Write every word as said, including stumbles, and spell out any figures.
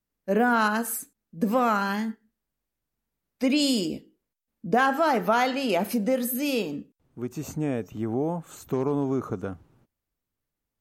Раз, два, три. Давай, вали, афидерзейн. Вытесняет его в сторону выхода.